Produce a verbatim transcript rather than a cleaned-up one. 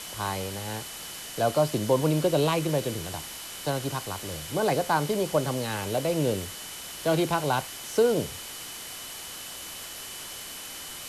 ไทยนะฮะแล้วก็สินบนพวกนี้ก็จะไล่ขึ้นไปจนถึงระดับเจ้าหน้าที่ภาครัฐเลยเมื่อไหร่ก็ตามที่มีคนทำงานและได้เงินเจ้าหน้าที่ภาครัฐซึ่ง